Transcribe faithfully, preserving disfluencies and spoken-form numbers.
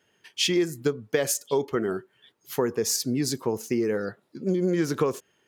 She is the best opener for this musical theater, musical